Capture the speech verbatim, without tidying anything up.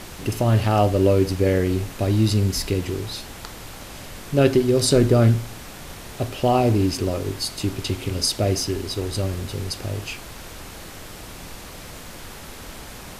define how the loads vary by using schedules. Note that you also don't apply these loads to particular spaces or zones on this page.